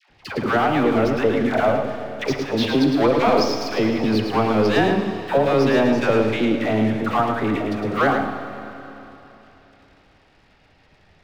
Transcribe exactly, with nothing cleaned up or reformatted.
To the ground, you'll notice that you have extensions for the posts. So you can just run those in, pull those in instead of feet, and you can concrete into the ground.